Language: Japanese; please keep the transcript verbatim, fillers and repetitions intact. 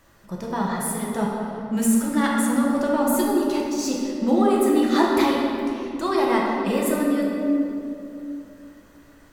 言葉を発すると、息子がその言葉をすぐにキャッチし、猛烈に反対。どうやら映像に